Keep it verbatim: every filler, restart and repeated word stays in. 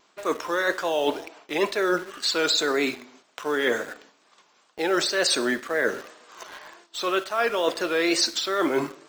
A prayer called intercessory prayer. Intercessory prayer. So the title of today's sermon